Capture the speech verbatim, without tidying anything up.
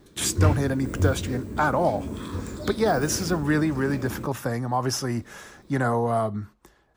Just don't hit any pedestrian at all. But yeah, this is a really, really difficult thing. I'm obviously, you know, um,